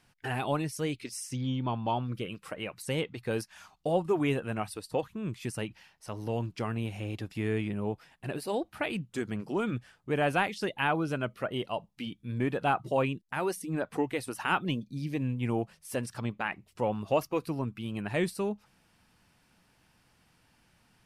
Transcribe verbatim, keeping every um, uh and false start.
And I honestly could see my mum getting pretty upset because of the way that the nurse was talking. She's like, it's a long journey ahead of you, you know, and it was all pretty doom and gloom. Whereas actually I was in a pretty upbeat mood at that point. I was seeing that progress was happening, even, you know, since coming back from hospital and being in the house. So